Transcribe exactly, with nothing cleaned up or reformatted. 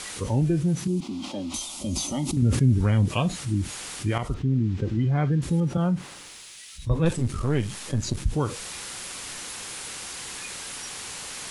our own businesses and, and, and strengthen the things around us, the, the opportunities that we have influence on. But let's encourage and support